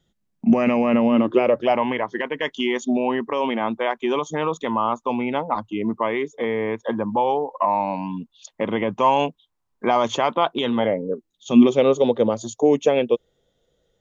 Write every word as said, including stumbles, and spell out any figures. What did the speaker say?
Bueno, bueno, bueno, claro, claro. Mira, fíjate que aquí es muy predominante. Aquí de los géneros que más dominan aquí en mi país es el dembow, um, el reggaetón, la bachata y el merengue. Son de los géneros como que más se escuchan.